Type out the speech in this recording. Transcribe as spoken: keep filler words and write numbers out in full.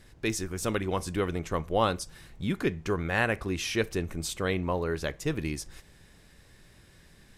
basically somebody who wants to do everything Trump wants, you could dramatically shift and constrain Mueller's activities.